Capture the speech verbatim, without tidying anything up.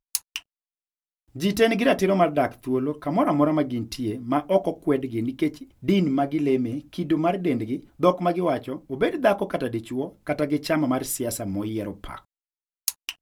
Ji te nigi ratiro mar dak thuolo kamoro amora ma gintie ma ok okwedgi nikech din ma gileme, kido mar dendgi, dhok ma giwacho, obed dhako kata dichwo, kata gi chama mar siasa moyiero pako.